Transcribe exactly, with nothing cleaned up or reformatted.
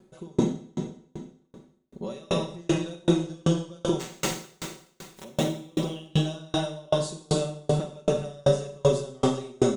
ومن يطع الله ورسوله فقد فاز فوزا عظيما.